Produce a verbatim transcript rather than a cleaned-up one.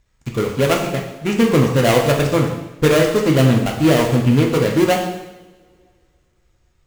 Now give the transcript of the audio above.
Psicología básica dice conocer a otra persona, pero a esto se llama empatía o sentimiento de ayuda